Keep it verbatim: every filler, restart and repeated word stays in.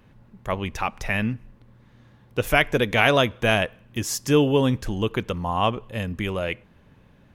probably top ten. The fact that a guy like that is still willing to look at the mob and be like,